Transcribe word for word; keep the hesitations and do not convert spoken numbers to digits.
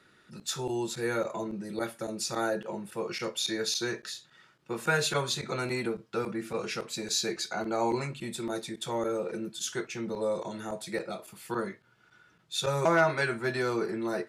the tools here on the left hand side on Photoshop C S six. But first you're obviously going to need Adobe Photoshop C S six, and I'll link you to my tutorial in the description below on how to get that for free. So I haven't made a video in like